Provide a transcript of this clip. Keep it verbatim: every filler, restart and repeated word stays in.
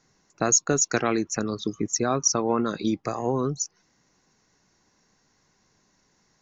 Tasques que realitzen els oficials segona i peons.